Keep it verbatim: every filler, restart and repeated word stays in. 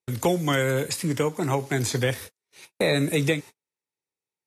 Een kom uh, stuurt ook een hoop mensen weg. En ik denk